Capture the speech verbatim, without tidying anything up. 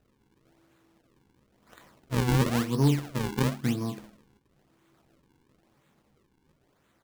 В рот на пять минут.